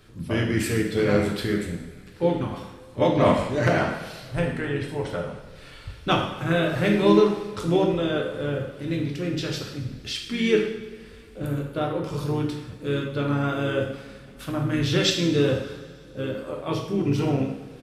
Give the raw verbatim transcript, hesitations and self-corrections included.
B B C twintig veertien. Ook nog. Ook nog, ja. ja. Henk, kun je je eens voorstellen? Nou, uh, Henk Mulder, geboren uh, uh, in negentien tweeënzestig in Spier, uh, daar opgegroeid. Uh, daarna uh, vanaf mijn zestiende uh, als boerenzoon